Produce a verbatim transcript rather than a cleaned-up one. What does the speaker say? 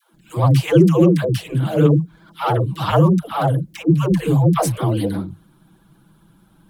ᱱᱚᱣᱟ ᱠᱷᱮᱞ ᱫᱚ ᱫᱚᱠᱠᱷᱤᱱ ᱟᱨᱚᱵ ᱟᱨ ᱵᱷᱟᱨᱚᱛ ᱟᱨ ᱛᱤᱵᱵᱚᱛ ᱨᱮᱦᱚᱸ ᱯᱟᱥᱱᱟᱣ ᱞᱮᱱᱟ।